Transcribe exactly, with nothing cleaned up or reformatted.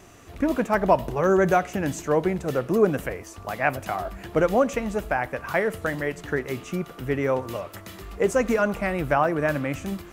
People could talk about blur reduction and strobing till they're blue in the face, like Avatar, but it won't change the fact that higher frame rates create a cheap video look. It's like the uncanny valley with animation,